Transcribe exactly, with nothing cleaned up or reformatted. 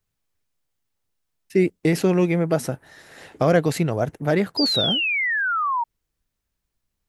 Sí, eso es lo que me pasa. Ahora cocino var- varias cosas.